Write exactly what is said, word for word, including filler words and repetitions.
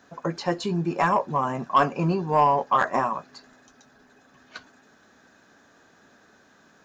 or touching the outline on any wall are out.